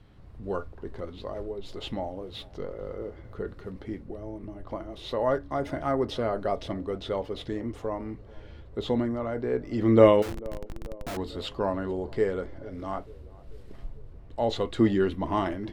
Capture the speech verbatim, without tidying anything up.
work because I was the smallest, uh, could compete well in my class. So I, I think I would say I got some good self-esteem from the swimming that I did, even though I was a scrawny little kid and not also two years behind.